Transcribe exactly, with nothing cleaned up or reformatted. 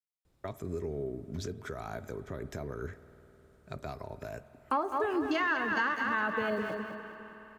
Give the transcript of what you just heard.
off the little zip drive that would probably tell her about all that. Also, yeah, that happened.